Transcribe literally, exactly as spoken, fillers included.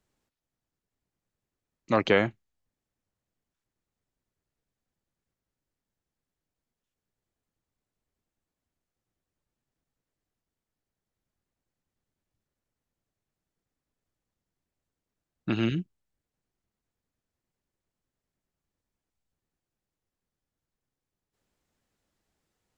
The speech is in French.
OK. Mhm.